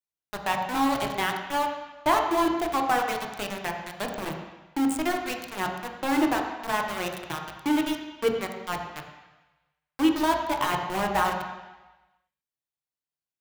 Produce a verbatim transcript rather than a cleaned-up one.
professional in Nashville that wants to help our real estate investor listeners, consider reaching out to learn about collaboration opportunities with your podcast. We'd love to add more value